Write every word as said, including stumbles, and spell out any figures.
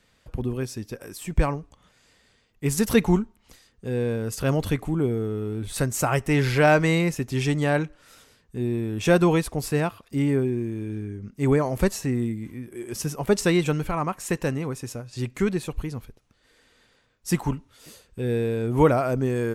Pour de vrai, c'était super long. Et c'était très cool. Euh, c'était vraiment très cool. Euh, ça ne s'arrêtait jamais. C'était génial. Euh, j'ai adoré ce concert. Et, euh, et ouais, en fait, c'est, c'est, en fait, ça y est, je viens de me faire la marque cette année. Ouais, c'est ça. J'ai que des surprises, en fait. C'est cool. Euh, voilà. Mais